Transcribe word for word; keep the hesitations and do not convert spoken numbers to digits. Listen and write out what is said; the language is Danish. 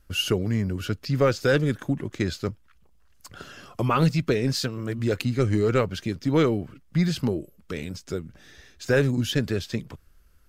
Sony endnu, så de var stadigvæk et kultorkester. Og mange af de bands, som vi gik og hørte og beskæftigede, de var jo bittesmå bands, der stadigvæk udsendte deres ting på